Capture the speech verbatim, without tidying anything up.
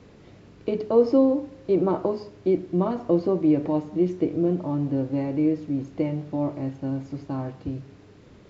it also it must also it must also be a positive statement on the values we stand for as a society